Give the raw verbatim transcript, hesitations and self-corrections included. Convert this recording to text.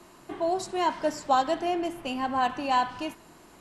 Post में आपका स्वागत है। मैं स्नेहा भारती आपके